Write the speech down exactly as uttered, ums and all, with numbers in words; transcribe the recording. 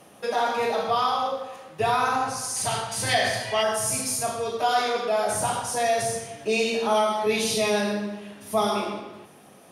Talking about the success. Part six na po tayo, the success in our Christian family.